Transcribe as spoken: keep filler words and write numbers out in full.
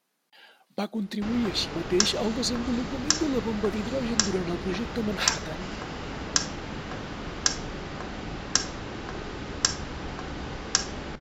Va contribuir així mateix al desenvolupament de la bomba d'hidrogen durant el Projecte Manhattan.